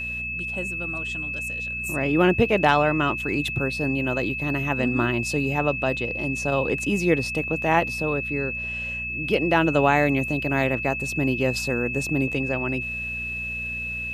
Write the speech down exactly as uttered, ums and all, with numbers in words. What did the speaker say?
because of emotional decisions. Right. You want to pick a dollar amount for each person, you know, that you kind of have in mm-hmm. mind. So you have a budget. And so it's easier to stick with that. So if you're getting down to the wire and you're thinking, all right, I've got this many gifts or this many things I want to